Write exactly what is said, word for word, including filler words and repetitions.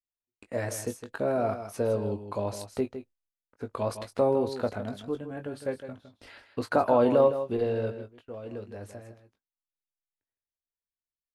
Acid का sir वो caustic, तो कॉस्टिक तो उसका था ना सोडियम हाइड्रोक्साइड का, उसका ऑयल ऑफ ऑयल होता है शायद।